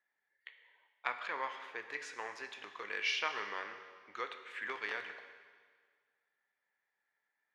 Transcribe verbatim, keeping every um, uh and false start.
Après avoir fait d'excellentes études au collège Charlemagne, Gott fut lauréat du concours.